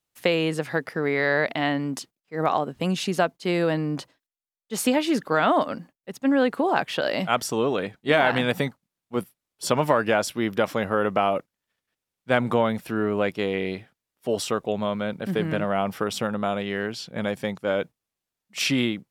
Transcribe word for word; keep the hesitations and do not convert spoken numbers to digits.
phase of her career and hear about all the things she's up to and just see how she's grown. It's been really cool, actually. Absolutely. Yeah, yeah. I mean, I think with some of our guests, we've definitely heard about them going through like a full circle moment if mm-hmm. they've been around for a certain amount of years. And I think that she